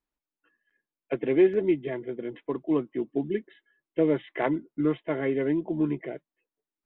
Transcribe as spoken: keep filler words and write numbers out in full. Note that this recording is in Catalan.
A través de mitjans de transport col·lectiu públics, Tavascan no està gaire ben comunicat.